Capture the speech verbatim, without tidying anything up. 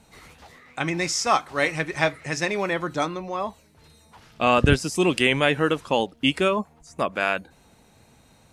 I mean, they suck, right? Have have has anyone ever done them well? Uh, there's this little game I heard of called Eco. It's not bad.